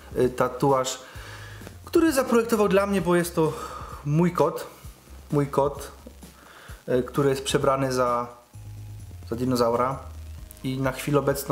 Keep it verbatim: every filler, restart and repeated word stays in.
tatuaż, który zaprojektował dla mnie, bo jest to mój kot, mój kot, który jest przebrany za, za dinozaura i na chwilę obecną